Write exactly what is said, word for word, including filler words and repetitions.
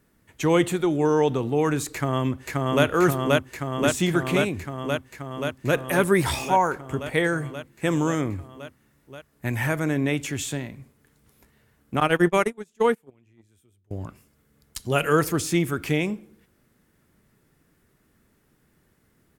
Joy to the world, the Lord is come. Come, let earth, come, let come, receive her King. Let, come, let, come, let, let every heart come, prepare let, him room, let, let, and heaven and nature sing. Not everybody was joyful when Jesus was born. Let earth receive her King.